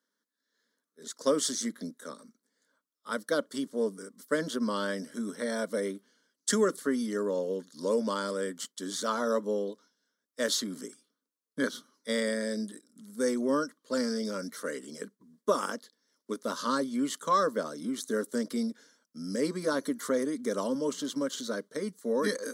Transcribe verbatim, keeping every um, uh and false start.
as close as you can come. I've got people, friends of mine, who have a two or three year old, low mileage, desirable S U V. Yes. And they weren't planning on trading it, but with the high used car values, they're thinking maybe I could trade it, get almost as much as I paid for it, yeah.